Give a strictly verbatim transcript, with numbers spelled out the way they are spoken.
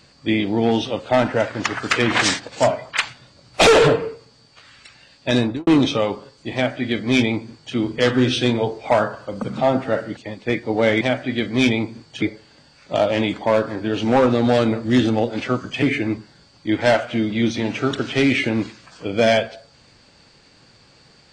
the rules of contract interpretation apply. And in doing so, you have to give meaning to every single part of the contract. You can't take away. You have to give meaning to uh, any part. If there's more than one reasonable interpretation, you have to use the interpretation that